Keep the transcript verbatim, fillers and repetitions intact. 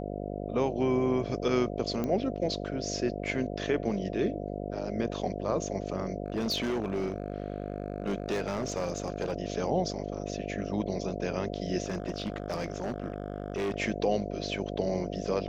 Alors, euh, euh, personnellement, je pense que c'est une très bonne idée à mettre en place. Enfin, bien sûr, le, le terrain, ça, ça fait la différence. Enfin, si tu joues dans un terrain qui est synthétique, par exemple, et tu tombes sur ton visage